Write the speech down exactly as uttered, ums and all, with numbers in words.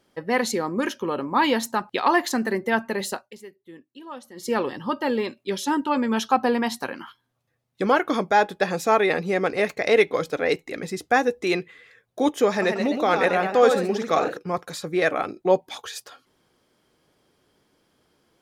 versioon Myrskyluodon Maijasta ja Aleksanterin teatterissa esitettyyn Iloisten sielujen hotelliin, jossa hän toimi myös kapellimestarina. Ja Markohan päätyi tähän sarjaan hieman ehkä erikoista reittiä. Me siis päätettiin kutsua hänet hänen mukaan erään, erään toisen musikaalimatkassa vieraan loppauksesta.